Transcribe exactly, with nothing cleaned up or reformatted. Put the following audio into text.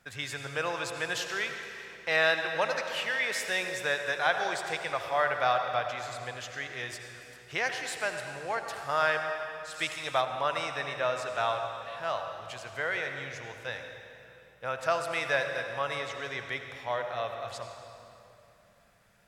that he's in the middle of his ministry. And one of the curious things that, that I've always taken to heart about, about Jesus' ministry is he actually spends more time speaking about money than he does about hell, which is a very unusual thing. Now, it tells me that, that money is really a big part of, of some